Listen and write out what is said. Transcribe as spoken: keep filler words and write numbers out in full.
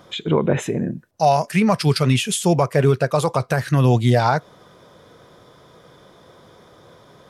ról beszélünk. A klímacsúcson is szóba kerültek azok a technológiák,